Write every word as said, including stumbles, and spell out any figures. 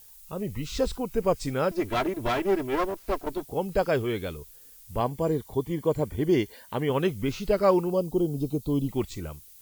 আমি বিশ্বাস করতে পারছি না যে গাড়ির বাইরের মেরামতটা কত কম টাকায় হয়ে গেল। বাম্পারের ক্ষতির কথা ভেবে আমি অনেক বেশি টাকা অনুমান করে নিজেকে তৈরি করছিলাম।